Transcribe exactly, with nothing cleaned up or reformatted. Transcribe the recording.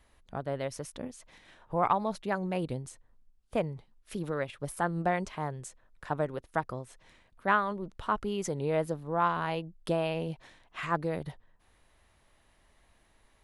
Are they their sisters, who are almost young maidens, thin, feverish, with sunburnt hands, covered with freckles, crowned with poppies and ears of rye, gay, haggard,